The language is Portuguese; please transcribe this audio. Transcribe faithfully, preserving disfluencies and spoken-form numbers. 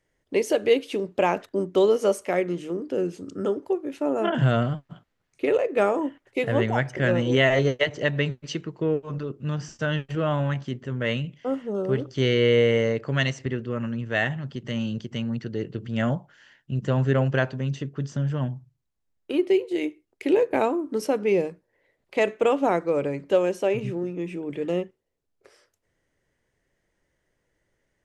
Nem sabia que tinha um prato com todas as carnes juntas. Nunca ouvi falar. Aham. Que legal. Fiquei com É bem vontade bacana. E agora. é, é, é bem típico do- no São João aqui também, Aham. porque como é nesse período do ano no inverno, que tem, que tem muito de- do pinhão, então virou um prato bem típico de São João. Entendi. Que legal. Não sabia. Quero provar agora. Então é só em junho, julho, né?